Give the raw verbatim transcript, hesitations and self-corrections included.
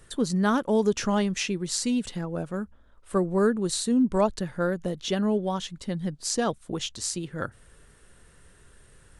This was not all the triumph she received, however, for word was soon brought to her that General Washington himself wished to see her.